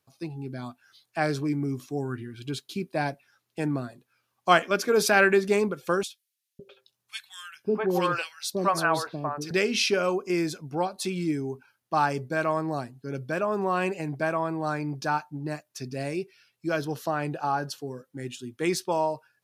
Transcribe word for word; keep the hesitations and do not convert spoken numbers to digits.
thinking about as we move forward here. So just keep that in mind. All right, let's go to Saturday's game. But first, quick word, quick word from, our, from our sponsor. Today's show is brought to you by BetOnline. Go to BetOnline and bet online dot net today. You guys will find odds for Major League Baseball,